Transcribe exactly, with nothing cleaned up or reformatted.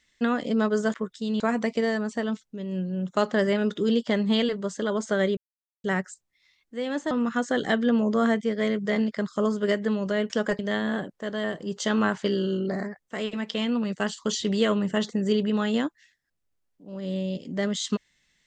إن هو إما بالضبط فوركيني واحدة كده مثلًا ف من فترة زي ما بتقولي كان هي اللي بتبُص لها بصّة غريبة، بالعكس. زي مثلًا ما حصل قبل موضوع هادية غالب ده، إن كان خلاص بجد موضوع الكلاكت ده ابتدى يتشمّع في ال في أي مكان وما ينفعش تخشي بيه أو ما ينفعش تنزلي بيه مَيّة، وده مش م